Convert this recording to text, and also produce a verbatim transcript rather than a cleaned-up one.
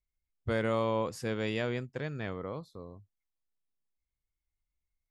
Pero se veía bien tenebroso.